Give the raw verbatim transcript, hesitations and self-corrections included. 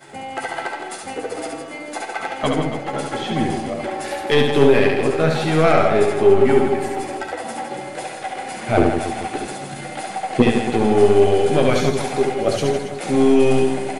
あ、まあ、趣味ですか。えっとね、私は、えっと、料理です。はい。えっと、まあ、和食、和食